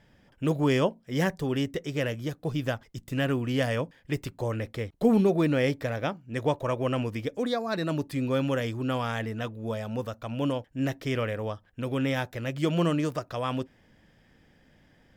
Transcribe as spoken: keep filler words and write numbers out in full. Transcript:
Nũgũ ĩyo yatũrĩte igeragia kũhitha itina rĩu rĩayo rĩtikoneke. Kũu nũgũ ĩno yaikaraga nĩ gwakoragwo na mũthige ũrĩa warĩ na mũting'oe mũraihu na warĩ na guoya mũthaka mũno na kĩrorerwa. Nũgũ nĩ yakenagio mũno nĩ ũthaka wa mũting'oe